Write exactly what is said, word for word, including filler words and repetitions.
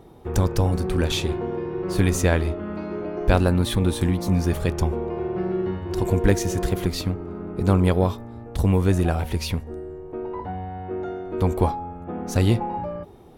Tentant de tout lâcher, se laisser aller, perdre la notion de celui qui nous effraie tant. Trop complexe est cette réflexion, et dans le miroir, trop mauvaise est la réflexion. Donc quoi ? Ça y est ?